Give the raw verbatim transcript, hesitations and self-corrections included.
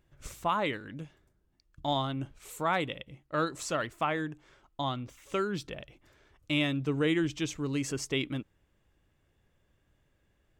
fired on Friday, or sorry, fired on Thursday. And the Raiders just released a statement.